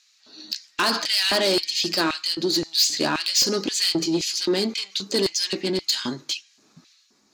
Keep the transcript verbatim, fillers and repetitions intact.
Altre aree edificate ad uso industriale sono presenti diffusamente in tutte le zone pianeggianti.